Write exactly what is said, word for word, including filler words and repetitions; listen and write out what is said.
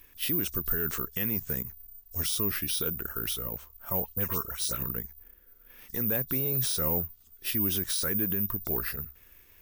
She was prepared for anything, or so she said to herself, however astounding. And that being so, she was excited in proportion.